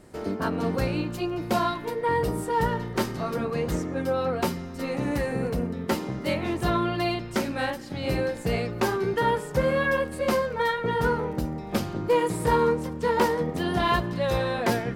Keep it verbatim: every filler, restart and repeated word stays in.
I'm waiting for an answer, or a whisper, or a tune. There's only too much music from the spirits in my room. Their songs have turned to laughter,